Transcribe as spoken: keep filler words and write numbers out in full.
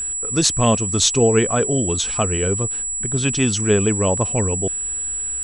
This part of the story I always hurry over, because it is really rather horrible.